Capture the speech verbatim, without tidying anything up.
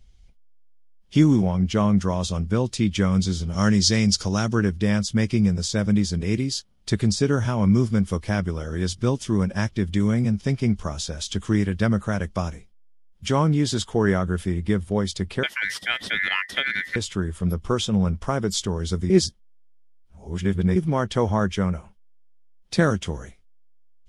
Huey Wang-jong draws on Bill T. Jones's and Arnie Zane's collaborative dance-making in the seventies and eighties, to consider how a movement vocabulary is built through an active doing and thinking process to create a democratic body. Jong uses choreography to give voice to character history from the personal and private stories of the Is Martohar Jono territory.